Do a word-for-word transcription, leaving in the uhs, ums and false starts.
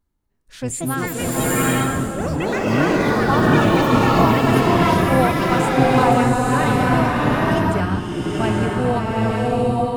шестнадцать. По его